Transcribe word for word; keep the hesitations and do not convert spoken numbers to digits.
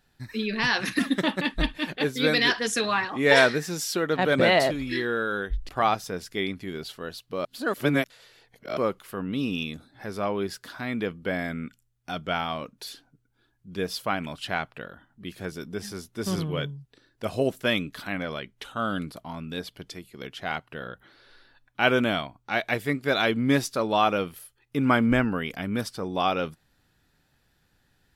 You have. You've been, been at this a while. Yeah, this has sort of a been bit. a two-year process getting through this first book. And the book, for me, has always kind of been about this final chapter, because this is this mm. is what the whole thing kind of like turns on this particular chapter. I don't know. I, I think that I missed a lot of, in my memory, I missed a lot of